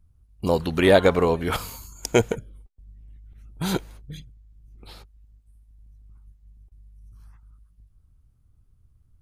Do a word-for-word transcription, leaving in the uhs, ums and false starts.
No, d'ubriaca proprio.